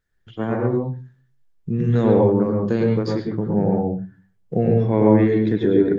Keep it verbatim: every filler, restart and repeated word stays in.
Raro. No, no tengo así como un hobby que yo diga